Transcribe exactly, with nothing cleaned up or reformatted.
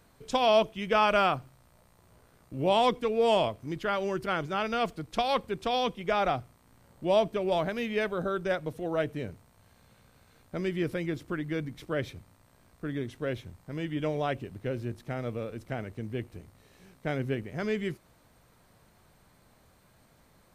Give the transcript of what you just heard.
talk, you got to walk the walk. Let me try it one more time. It's not enough to talk the talk, you got to walk the walk. How many of you ever heard that before right then? How many of you think it's a pretty good expression? Pretty good expression. How many of you don't like it because it's kind of a, it's kind of convicting? Kind of convicting. How many of you